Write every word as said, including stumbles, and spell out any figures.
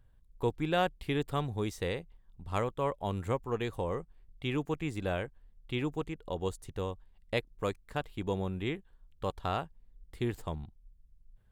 কপিলা থিৰথম হৈছে ভাৰতৰ অন্ধ্ৰ প্ৰদেশৰ তিৰুপতি জিলাৰ তিৰুপতিত অৱস্থিত এক প্ৰখ্যাত শিৱ মন্দিৰ তথা থিৰথম।